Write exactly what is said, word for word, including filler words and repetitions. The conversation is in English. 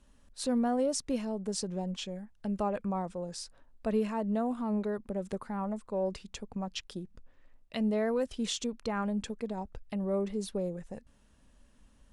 Sir Melias beheld this adventure, and thought it marvellous, but he had no hunger, but of the crown of gold he took much keep, and therewith he stooped down and took it up, and rode his way with it.